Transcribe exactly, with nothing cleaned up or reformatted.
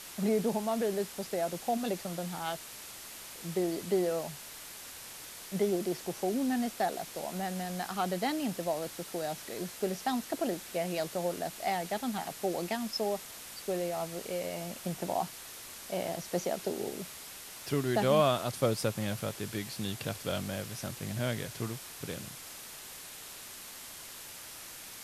Och det är då man blir lite frustrerad. Då kommer liksom den här bi, bio, biodiskussionen istället då. Men, men hade den inte varit så tror jag skulle, skulle svenska politiker helt och hållet äga den här frågan så skulle jag eh, inte vara eh, speciellt orolig. Tror du idag att förutsättningarna för att det byggs ny kraftvärme är väsentligen högre? Tror du på det nu?